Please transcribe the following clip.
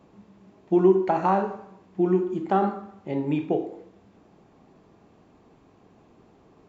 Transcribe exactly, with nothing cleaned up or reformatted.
Pulut Tatal Pulut Hitam and Mee Pok